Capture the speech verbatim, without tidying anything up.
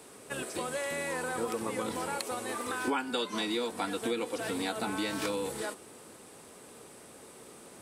Cuando me dio, cuando tuve la oportunidad también yo